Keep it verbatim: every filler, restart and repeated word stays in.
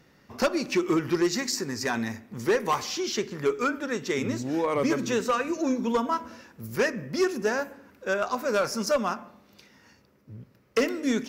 Tabii ki öldüreceksiniz yani ve vahşi şekilde öldüreceğiniz bir cezayı uygulama ve bir de e, affedersiniz ama en büyük